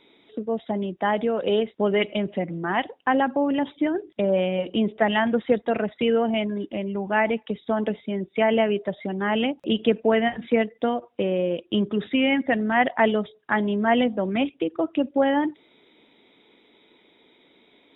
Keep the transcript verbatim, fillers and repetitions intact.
El riesgo sanitario es poder enfermar a la población, eh, instalando ciertos residuos en, en lugares que son residenciales, habitacionales y que puedan, cierto, eh, inclusive enfermar a los animales domésticos que puedan